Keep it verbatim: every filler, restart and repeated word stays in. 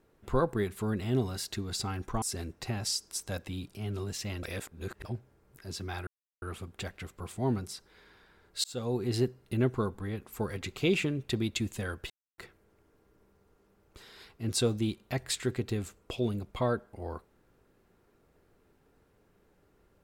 appropriate for an analyst to assign prompts and tests that the analyst and if as a matter of objective performance, so is it inappropriate for education to be too therapeutic. And so the extricative pulling apart or